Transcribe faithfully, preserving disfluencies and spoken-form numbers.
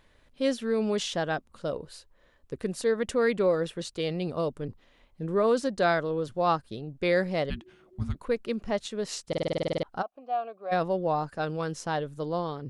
His room was shut up close. The conservatory doors were standing open, and Rosa Dartle was walking, bareheaded, with a quick, impetuous step, up and down a gravel walk on one side of the lawn.